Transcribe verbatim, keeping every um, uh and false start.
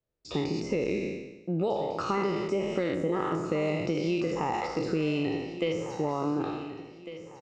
twenty-two. What kind of difference in atmosphere did you detect between this one